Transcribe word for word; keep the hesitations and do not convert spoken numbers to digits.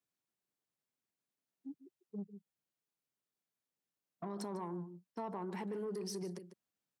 اه طبعا طبعا بحب النودلز جدا.